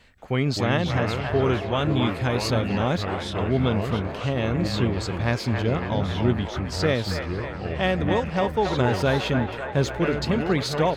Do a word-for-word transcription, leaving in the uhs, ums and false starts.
Queensland has reported one new case overnight, a woman from Cairns who was a passenger on the Ruby Princess, and the World Health Organisation has put a temporary stop